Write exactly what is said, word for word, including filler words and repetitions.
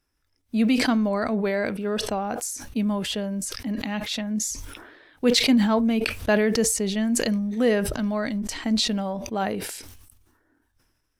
You become more aware of your thoughts, emotions, and actions, which can help make better decisions and live a more intentional life.